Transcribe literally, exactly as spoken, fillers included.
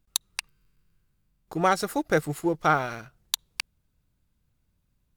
Kumasefo pɛ fufuo paa.